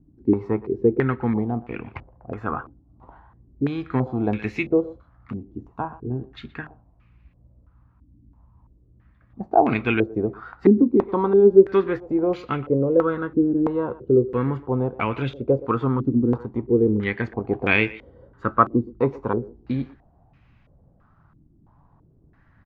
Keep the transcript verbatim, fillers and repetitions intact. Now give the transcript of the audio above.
Sí, sé que, sé que no combinan, pero ahí se va. Y con sus lentecitos. Y aquí está la chica. Está bonito el vestido. Siento que de todas maneras estos vestidos, aunque no le vayan a quedar a ella, se los podemos poner a otras chicas. Por eso vamos a comprar este tipo de muñecas, porque trae zapatos extras. Y